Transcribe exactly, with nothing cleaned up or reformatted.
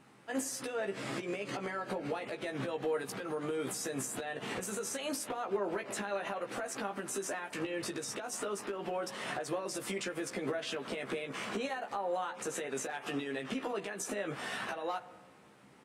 Stood the Make America White Again billboard. It's been removed since then. This is the same spot where Rick Tyler held a press conference this afternoon to discuss those billboards as well as the future of his congressional campaign. He had a lot to say this afternoon, and people against him had a lot